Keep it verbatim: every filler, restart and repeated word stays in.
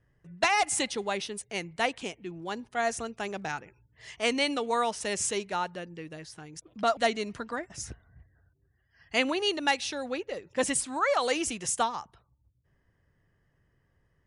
bad situations, and they can't do one frazzling thing about it. And then the world says, see, God doesn't do those things. But they didn't progress. And we need to make sure we do, because it's real easy to stop.